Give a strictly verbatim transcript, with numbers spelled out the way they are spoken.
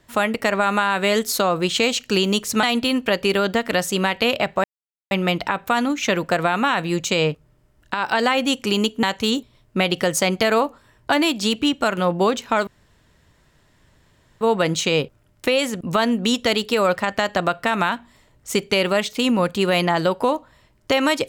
Fund કરવામાં આવેલ સો વિશેષ ક્લિનિક્સમાં નાઇન્ટીન પ્રતિરોધક રસી માટે એપોઇન્ટમેન્ટ આપવાનું શરૂ કરવામાં આવ્યું છે. આ અલાયદી ક્લિનિકનાથી મેડિકલ સેન્ટરો અને જીપી પરનો બોજ હળવો બનશે. ફેઝ વન બી તરીકે ઓળખાતા તબક્કામાં સિત્તેર વર્ષથી મોટી વયના લોકો તેમજ